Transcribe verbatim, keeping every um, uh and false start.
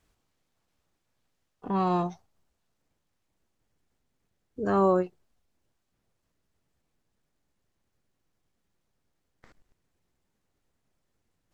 Ờ, rồi.